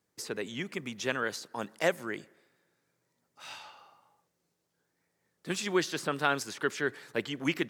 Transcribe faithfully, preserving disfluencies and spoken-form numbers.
so that you can be generous on every. Don't you wish just sometimes the scripture, like we could